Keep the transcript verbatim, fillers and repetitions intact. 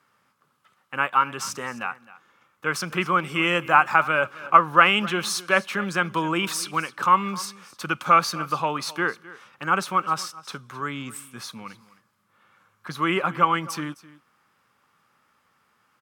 And I understand that. There are some people in here that have a, a range of spectrums and beliefs when it comes to the person of the Holy Spirit. And I just want us to breathe this morning, because we are going to